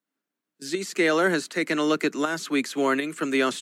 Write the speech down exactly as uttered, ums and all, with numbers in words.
Zscaler has taken a look at last week's warning from the Australian